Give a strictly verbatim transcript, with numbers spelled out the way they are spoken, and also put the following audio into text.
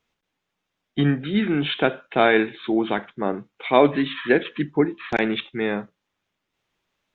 In diesem Stadtteil, so sagt man, traut sich selbst die Polizei nicht mehr.